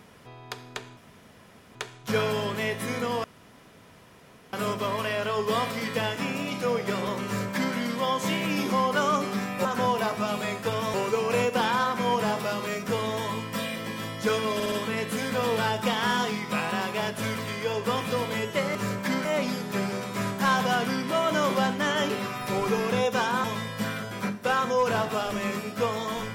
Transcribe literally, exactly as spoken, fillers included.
情熱のあのボレロを北にとよ苦しいほどモラファメンコ踊ればモラファメンコ情熱の赤いバラが月を染めてくれゆく阻むものはない踊ればバモラファメンコ